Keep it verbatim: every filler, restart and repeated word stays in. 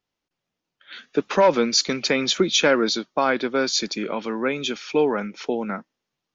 The province contains rich areas of biodiversity of a range of flora and fauna.